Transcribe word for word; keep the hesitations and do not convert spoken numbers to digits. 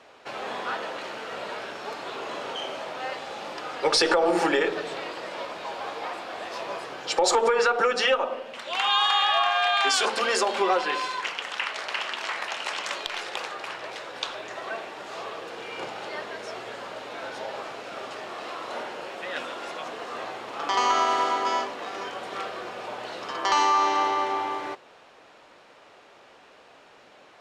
Donc c'est quand vous voulez. Je pense qu'on peut les applaudir et surtout les encourager.